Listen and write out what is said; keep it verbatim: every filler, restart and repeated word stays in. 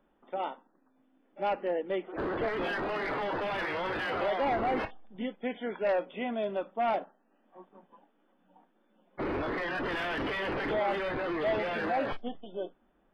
top. Not that it makes it. I got nice view pictures of Jim in the front. Okay, nothing. Uh, yeah, nice pictures of